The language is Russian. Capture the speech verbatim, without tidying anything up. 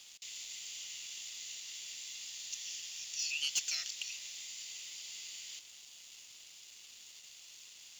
Пополнить карту.